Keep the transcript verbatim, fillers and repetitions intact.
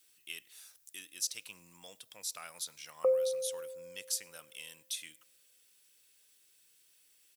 it is taking multiple styles and genres and sort of mixing them into